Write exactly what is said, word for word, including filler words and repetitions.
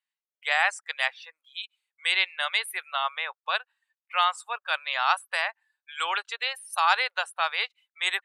gas connection गी मेरे नमें सिरनामे उप्पर ट्रांसफर करने आस्तै लोड़चदे सारे दस्तावेज मेरे